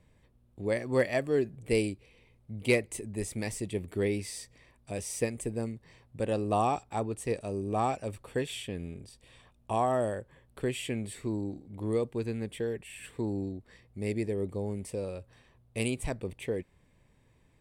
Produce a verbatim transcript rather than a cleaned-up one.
Where, wherever they get this message of grace uh, sent to them. But a lot, I would say a lot of Christians are Christians who grew up within the church, who maybe they were going to any type of church.